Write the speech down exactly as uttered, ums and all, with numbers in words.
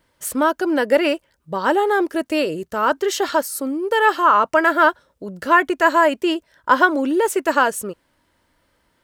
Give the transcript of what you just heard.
अस्माकं नगरे बालानां कृते एतादृशः सुन्दरः आपणः उद्घाटितः इति अहम् उल्लसितः अस्मि।